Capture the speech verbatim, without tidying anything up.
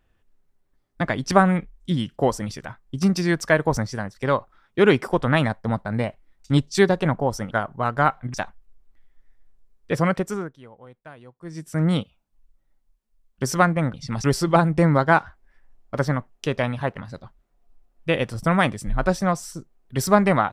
なんか一番いいコースにしてた。一日中使えるコースにしてたんですけど、夜行くことないなって思ったんで、日中だけのコースが輪が来た。で、その手続きを終えた翌日に、留守番電話にしました。留守番電話が私の携帯に入ってましたと。で、えっと、その前にですね、私の留守番電話